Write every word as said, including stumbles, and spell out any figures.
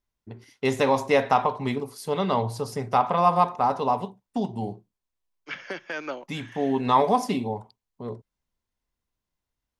Esse negócio de etapa comigo não funciona, não. Se eu sentar pra lavar prato, eu lavo tudo. Não. Tipo, não consigo.